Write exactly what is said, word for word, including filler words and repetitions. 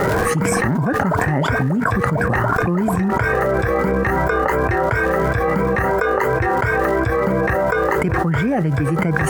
Fiction, reportage, micro-trottoir, poésie. Des projets avec des établissements